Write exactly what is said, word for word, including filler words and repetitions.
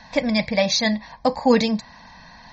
manipulation according